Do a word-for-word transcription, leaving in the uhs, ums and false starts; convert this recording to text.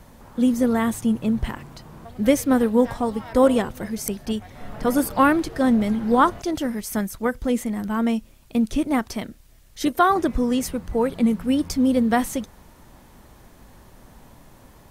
leaves a lasting impact. This mother we'll call Victoria for her safety tells us armed gunmen walked into her son's workplace in Adame and kidnapped him. She filed a police report and agreed to meet investigators.